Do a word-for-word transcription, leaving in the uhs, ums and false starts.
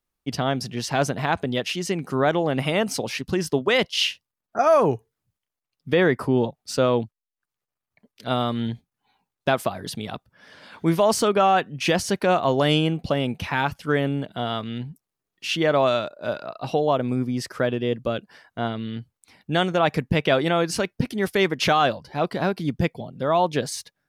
times and just hasn't happened yet. She's in Gretel and Hansel. She plays the witch. Oh, very cool. So, um, that fires me up. We've also got Jessica Elaine playing Catherine. Um, she had a, a, a whole lot of movies credited, but um, none that I could pick out. You know, it's like picking your favorite child. How how can you pick one? They're all just